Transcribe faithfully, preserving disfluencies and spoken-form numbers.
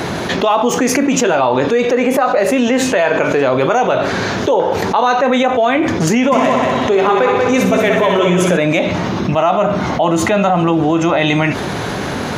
तो आप उसको इसके पीछे लगाओगे, तो एक तरीके से आप ऐसी लिस्ट तैयार करते जाओगे, बराबर। तो अब आते हैं भैया पॉइंट जीरो है, तो यहाँ पे इस बकेट को हम लोग यूज करेंगे, बराबर, और उसके अंदर हम लोग वो जो एलिमेंट